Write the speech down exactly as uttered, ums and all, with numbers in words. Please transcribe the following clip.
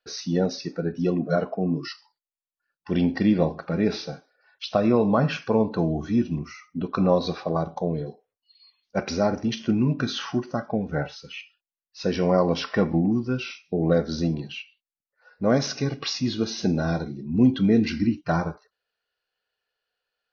paciência para dialogar conosco. Por incrível que pareça, está Ele mais pronto a ouvir-nos do que nós a falar com Ele. Apesar disto, nunca se furta a conversas, sejam elas cabeludas ou levezinhas. Não é sequer preciso acenar-lhe, muito menos gritar-lhe.